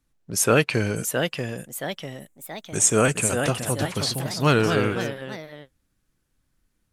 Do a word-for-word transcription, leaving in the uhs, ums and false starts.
Mais c'est vrai Mais que, c'est vrai que, mais c'est vrai que, mais c'est vrai que, mais c'est vrai mais c'est qu'un vrai qu'un tartare de tartare de poisson, poisson, moi, ouais, le, ouais, le- le- ouais,